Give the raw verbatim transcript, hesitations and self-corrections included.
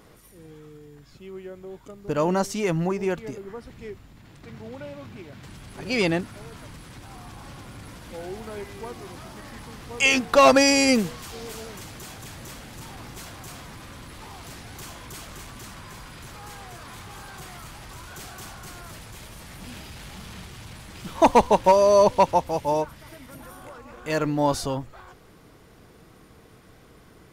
Eh, sí, yo ando buscando. Pero aún así es muy divertido. Lo que pasa es que tengo una de dos gigas. Aquí vienen. O una de cuatro, no sé si son cuatro. ¡Incoming! Hermoso.